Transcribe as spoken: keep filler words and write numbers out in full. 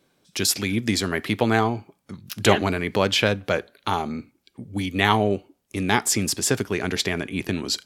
just leave. These are my people now. Don't yeah. want any bloodshed. But um, we now, in that scene specifically, understand that Ethan was